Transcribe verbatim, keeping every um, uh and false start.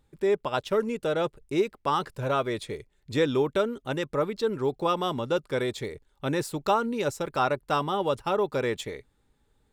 તે પાછળની તરફ એક પાંખ ધરાવે છે જે લોટન અને પ્રવિચન રોકવામાં મદદ કરે છે અને સુકાનની અસરકારકતામાં વધારો કરે છે.